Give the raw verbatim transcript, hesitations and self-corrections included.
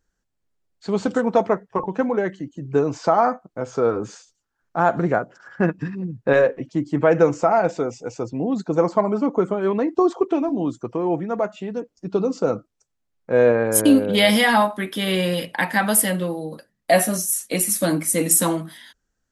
Se você perguntar para qualquer mulher que, que dançar essas. Ah, obrigado. É, que, que vai dançar essas, essas músicas, elas falam a mesma coisa. Falam, eu nem tô escutando a música, eu tô ouvindo a batida e tô dançando. Sim, e é É, real, porque acaba sendo essas, esses funks, eles são